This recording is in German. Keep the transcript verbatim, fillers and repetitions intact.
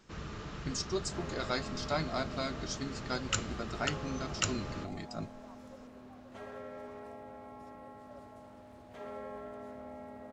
Im Sturzflug erreichen Steinadler Geschwindigkeiten von über dreihundert Stundenkilometern.